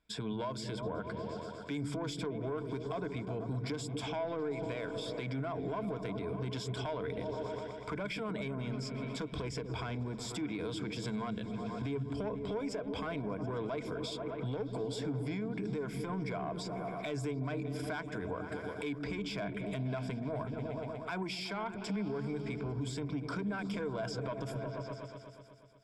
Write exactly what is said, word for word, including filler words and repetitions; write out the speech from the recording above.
who loves his work, being forced to work with other people who just tolerate theirs. They do not love what they do, they just tolerate it. Production on Aliens took place at Pinewood Studios, which is in London. The employees at Pinewood were lifers, locals who viewed their film jobs as they might factory work, a paycheck and nothing more. I was shocked to be working with people who simply could not care less about the